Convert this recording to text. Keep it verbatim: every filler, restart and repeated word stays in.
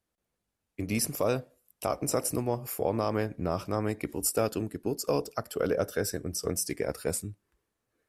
In diesem Fall: Datensatznummer, Vorname, Nachname, Geburtsdatum, Geburtsort, aktuelle Adresse und sonstige Adressen.